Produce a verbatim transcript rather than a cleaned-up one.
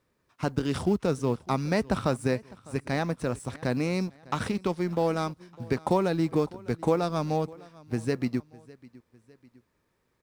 הדריכות הזאת, המתח הזה, זה קיים אצל השחקנים הכי טובים בעולם, בכל הליגות, בכל הרמות, וזה בדיוק